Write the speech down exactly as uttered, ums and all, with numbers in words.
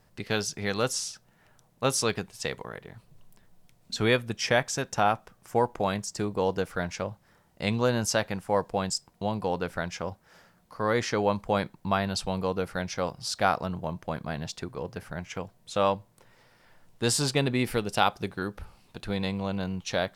because here, let's let's look at the table right here. So we have the Czechs at top, four points, two goal differential. England in second, four points, one goal differential. Croatia, one point, minus one goal differential. Scotland, one point, minus two goal differential. So this is going to be for the top of the group between England and Czech.